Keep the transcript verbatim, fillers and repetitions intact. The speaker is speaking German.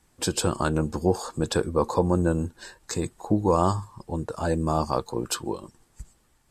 einen Bruch mit der überkommenen Keiku-ga- und Aymara-Kultur.